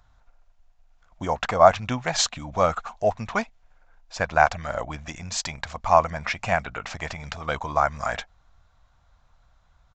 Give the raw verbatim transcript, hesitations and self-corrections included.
"We ought to go out and do rescue work, oughtn't we?" said Latimer, with the instinct of a parliamentary candidate for getting into the local limelight.